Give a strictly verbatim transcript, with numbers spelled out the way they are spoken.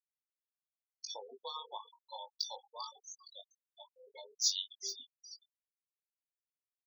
土瓜灣角土瓜灣嘅有刺刺